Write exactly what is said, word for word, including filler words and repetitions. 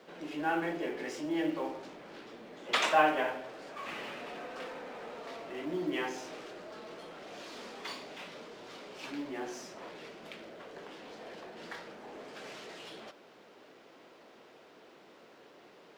y finalmente el crecimiento estalla de niñas, niñas,